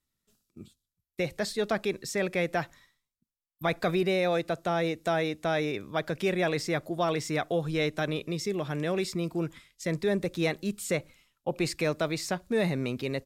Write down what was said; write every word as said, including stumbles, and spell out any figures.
tehtäisiin jotakin selkeitä vaikka videoita tai, tai, tai vaikka kirjallisia, kuvallisia ohjeita, niin, niin silloinhan ne olisi niin kuin sen työntekijän itse opiskeltavissa myöhemminkin. Et